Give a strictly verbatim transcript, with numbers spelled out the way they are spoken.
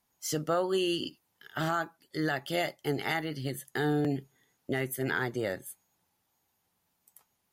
Siboli Ha-Leket and added his own notes and ideas.